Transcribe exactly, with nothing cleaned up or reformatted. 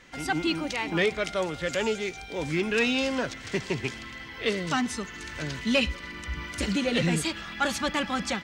सब ठीक हो जाएगा। नहीं करता हूँ सेठानी जी, वो गिन रही है ना। पाँच सौ ले, जल्दी ले ले पैसे और अस्पताल पहुँच जा।